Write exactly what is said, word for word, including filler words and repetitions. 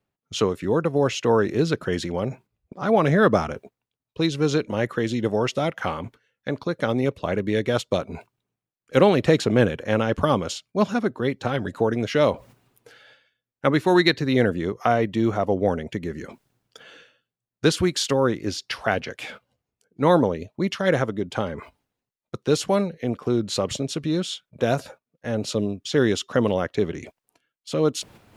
So if your divorce story is a crazy one, I want to hear about it. Please visit my crazy divorce dot com and click on the Apply to be a Guest button. It only takes a minute, and I promise we'll have a great time recording the show. Now, before we get to the interview, I do have a warning to give you. This week's story is tragic. Normally, we try to have a good time, but this one includes substance abuse, death, and some serious criminal activity. So it's